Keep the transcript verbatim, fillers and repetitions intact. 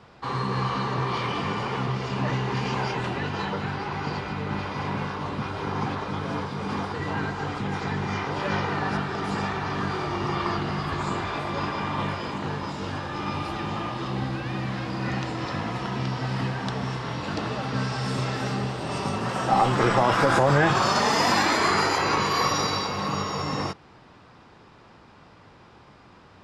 Angriff aus der Sonne.